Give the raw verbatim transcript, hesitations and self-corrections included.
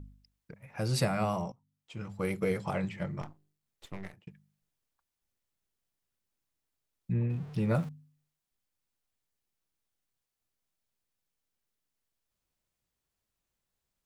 对，还是想要就是回归华人圈吧，这种感觉。嗯，你呢？